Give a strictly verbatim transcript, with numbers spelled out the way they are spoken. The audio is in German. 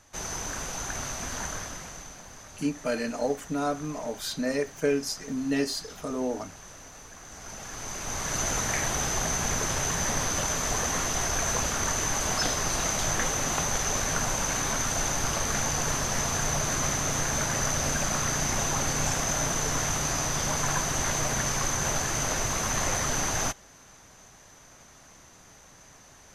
Ging bei den Aufnahmen auf Snaefels im Ness verloren.